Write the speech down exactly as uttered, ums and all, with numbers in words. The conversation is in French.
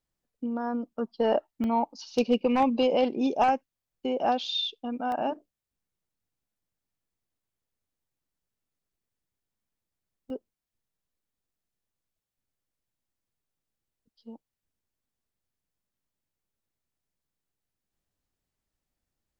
Man, ok. Non, ça s'écrit comment? B L I A T H M A R? Ok.